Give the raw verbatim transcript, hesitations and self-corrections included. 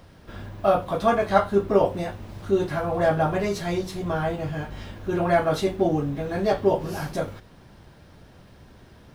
เออขอโทษนะครับคือปลวกเนี่ยคือทางโรงแรมเราไม่ได้ใช้ใช้ไม้นะฮะคือโรงแรมเราใช้ปูนดังนั้นเนี่ยปลวกมันอาจจะ